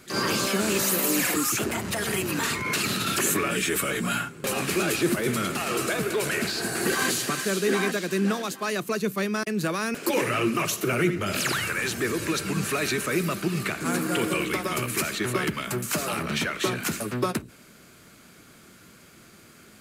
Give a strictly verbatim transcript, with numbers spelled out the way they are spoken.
Això és la intensitat del ritme. Flash F M. A Flash F M, Albert Gómez. Per cert, David Guetta, que té nou espai a Flash F M, ens avant. Corre el nostre ritme. w w w punt flash f m punt cat. Tot el ritme de Flash F M a la xarxa.